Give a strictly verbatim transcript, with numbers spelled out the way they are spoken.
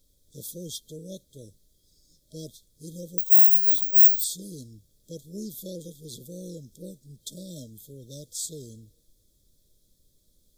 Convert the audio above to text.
the first director, but he never felt it was a good scene. But we felt it was a very important time for that scene.